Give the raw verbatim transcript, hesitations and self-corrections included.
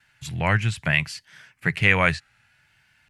largest banks for K Y C